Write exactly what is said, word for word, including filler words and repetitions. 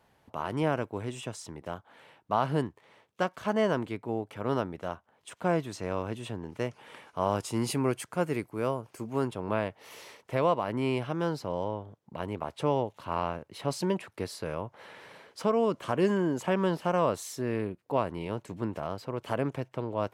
많이 하라고 해주셨습니다. 마흔, 딱 한 해 남기고 결혼합니다. 축하해주세요 해주셨는데 어, 진심으로 축하드리고요. 두 분 정말 대화 많이 하면서 많이 맞춰 가셨으면 좋겠어요. 서로 다른 삶을 살아왔을 거 아니에요. 두 분 다 서로 다른 패턴과